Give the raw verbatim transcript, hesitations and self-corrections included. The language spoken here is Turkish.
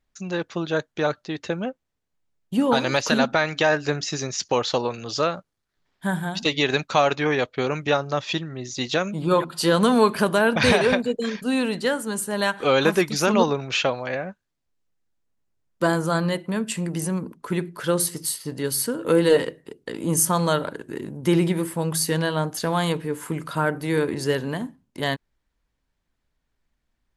Aslında yapılacak bir aktivite mi? Hani Yo, mesela kulüp. ben geldim sizin spor salonunuza. Hı hı. İşte girdim kardiyo yapıyorum. Bir yandan film mi izleyeceğim? Yok canım, o kadar değil. Önceden duyuracağız mesela Öyle de hafta güzel sonu. olurmuş ama ya. Ben zannetmiyorum, çünkü bizim kulüp CrossFit stüdyosu. Öyle e, insanlar e, deli gibi fonksiyonel antrenman yapıyor full kardiyo üzerine. Yani